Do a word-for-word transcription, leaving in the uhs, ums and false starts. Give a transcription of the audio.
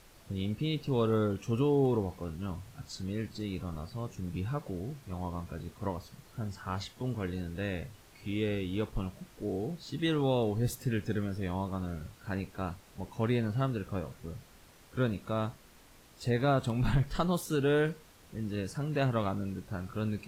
인피니티 워를 조조로 봤거든요. 아침 일찍 일어나서 준비하고 영화관까지 걸어갔습니다. 한 사십 분 걸리는데 귀에 이어폰을 꽂고 시빌워 오에스티를 들으면서 영화관을 가니까 뭐 거리에는 사람들이 거의 없고요. 그러니까 제가 정말 타노스를 이제 상대하러 가는 듯한 그런 느낌.